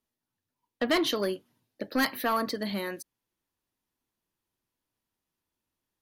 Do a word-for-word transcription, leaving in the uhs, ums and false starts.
Eventually, the plant fell into the hands